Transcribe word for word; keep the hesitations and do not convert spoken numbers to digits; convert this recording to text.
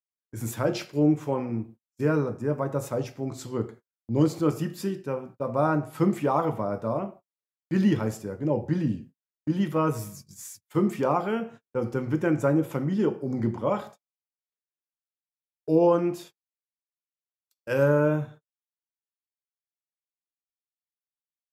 Ist 'n Zeitsprung von sehr sehr weiter Zeitsprung zurück. neunzehnhundertsiebzig, da da waren fünf Jahre war er da. Billy heißt er, genau, Billy. Billy war s s fünf Jahre, da dann wird dann seine Familie umgebracht. Und, äh